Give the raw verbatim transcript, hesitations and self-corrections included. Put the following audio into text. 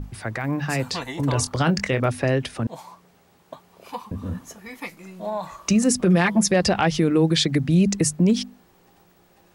Die Vergangenheit um das Brandgräberfeld von... Dieses bemerkenswerte archäologische Gebiet ist nicht